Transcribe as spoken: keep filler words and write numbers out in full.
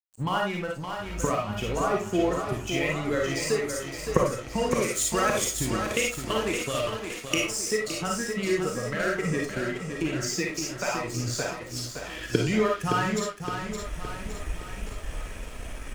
Monument, Monument from July fourth to January sixth, from the Pony Express to the Pink Pony Club, it's six hundred years of American history in six thousand seconds. The New York Times,